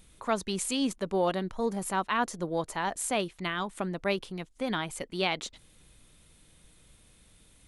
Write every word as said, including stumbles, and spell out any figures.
Crosby seized the board and pulled herself out of the water, safe now from the breaking of thin ice at the edge.